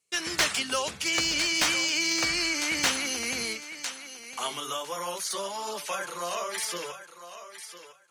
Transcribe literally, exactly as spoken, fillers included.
I'm a lover also, fighter also.